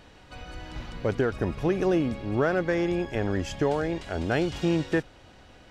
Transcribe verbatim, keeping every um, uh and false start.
but they're completely renovating and restoring a nineteen fifty